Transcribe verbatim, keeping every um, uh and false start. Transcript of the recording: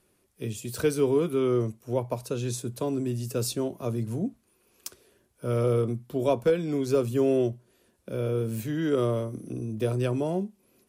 Et je suis très heureux de pouvoir partager ce temps de méditation avec vous. Euh, pour rappel, nous avions euh, vu euh, dernièrement